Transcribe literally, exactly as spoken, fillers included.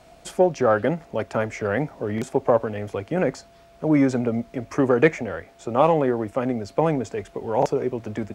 Useful jargon like time-sharing or useful proper names like Unix, and we use them to improve our dictionary. So not only are we finding the spelling mistakes, but we're also able to do the